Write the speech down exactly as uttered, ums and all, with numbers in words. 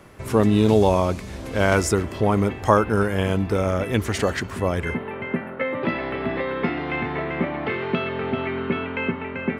from Unilog as their deployment partner and uh, infrastructure provider.